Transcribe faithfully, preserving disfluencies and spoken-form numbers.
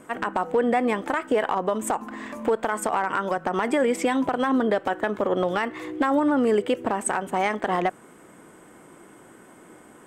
apapun. Dan yang terakhir, Oh Bum-sok, putra seorang anggota majelis yang pernah mendapatkan perundungan namun memiliki perasaan sayang terhadap